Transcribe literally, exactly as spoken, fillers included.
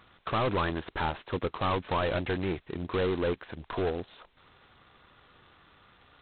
Cloud line is passed till the clouds lie underneath in gray lakes and pools.